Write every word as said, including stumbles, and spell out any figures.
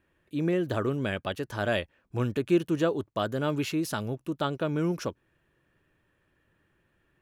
email धाडून मेळपाचें थाराय, म्हणटकीर तुज्या उत्पादनां विशीं सांगूंक तूं तांकां मेळूंक शक